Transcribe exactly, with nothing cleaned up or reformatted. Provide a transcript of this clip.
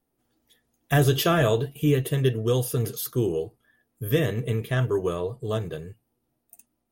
As a child he attended Wilson's School, then in Camberwell, London.